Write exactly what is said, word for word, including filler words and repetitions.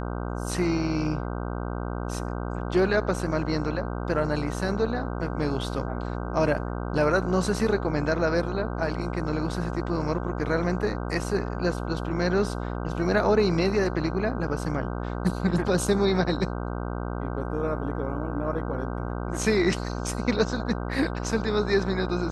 Sí, sí, yo la pasé mal viéndola, pero analizándola me, me gustó. Ahora, la verdad no sé si recomendarla verla a alguien que no le gusta ese tipo de humor porque realmente ese, las, los primeros, las primera hora y media de película la pasé mal. La pasé muy mal. ¿Y cuánto dura la película? Una hora y cuarenta. Sí, sí, los, ulti- los últimos diez minutos